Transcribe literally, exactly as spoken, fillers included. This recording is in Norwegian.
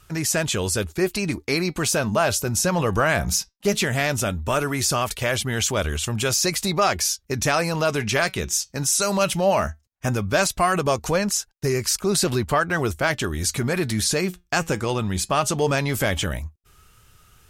and essentials at fifty to eighty percent less than similar brands. Get your hands on buttery soft cashmere sweaters from just sixty bucks, Italian leather jackets, and so much more. And the best part about Quince, they exclusively partner with factories committed to safe, ethical, and responsible manufacturing.